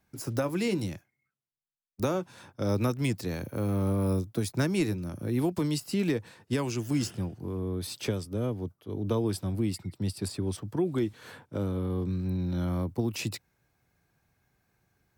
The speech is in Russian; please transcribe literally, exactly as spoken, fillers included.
давление, да, на Дмитрия, то есть намеренно. Его поместили, я уже выяснил сейчас, да, вот удалось нам выяснить вместе с его супругой, получить